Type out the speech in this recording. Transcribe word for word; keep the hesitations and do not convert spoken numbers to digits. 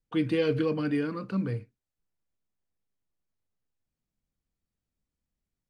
Frequentei a Vila Mariana também.